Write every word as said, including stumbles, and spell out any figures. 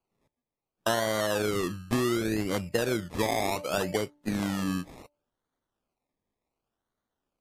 uh, doing a better job, I guess, to